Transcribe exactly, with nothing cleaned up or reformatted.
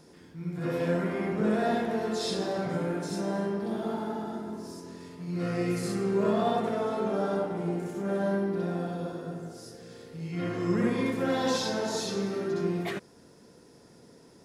Very blessed shepherds and us, Jesu of your love befriend us. You refresh us, shield